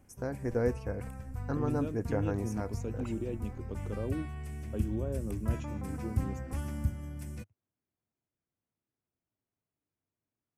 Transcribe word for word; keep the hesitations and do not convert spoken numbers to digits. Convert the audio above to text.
Сталь هدایت کرد، اما نه به جهانی سبز کرد. урядника под караул, а Юлая назначил на его место.